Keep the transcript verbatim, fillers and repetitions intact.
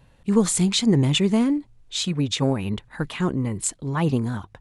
"You will sanction the measure, then?" she rejoined, her countenance lighting up.